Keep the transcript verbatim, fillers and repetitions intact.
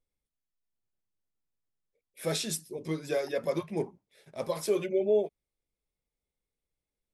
Fasciste, on peut, il n'y a, y a pas d'autre mot. À partir du moment